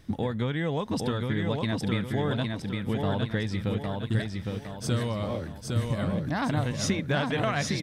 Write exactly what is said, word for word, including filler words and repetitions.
Or go to your local store if you're lucky enough to be in Florida with all the crazy folk. All the crazy folk. So, uh, so, uh, no, no. See, they don't actually.